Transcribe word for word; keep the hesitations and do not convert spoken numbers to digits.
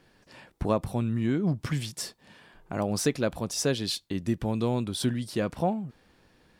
pour apprendre mieux ou plus vite. Alors on sait que l'apprentissage est, est dépendant de celui qui apprend.